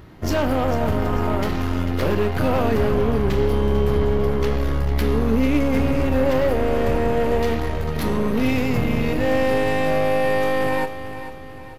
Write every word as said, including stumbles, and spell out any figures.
जहां पर कायम तू ही रे, तू ही